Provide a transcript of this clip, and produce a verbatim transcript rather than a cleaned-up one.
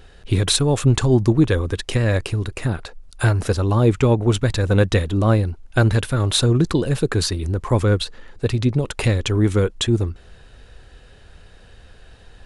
He had so often told the widow that care killed a cat, and that a live dog was better than a dead lion, and had found so little efficacy in the proverbs that he did not care to revert to them.